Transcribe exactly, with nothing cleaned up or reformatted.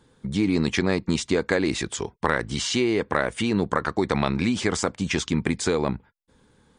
Гирий начинает нести околесицу. Про Одиссея, про Афину, про какой-то Манлихер с оптическим прицелом.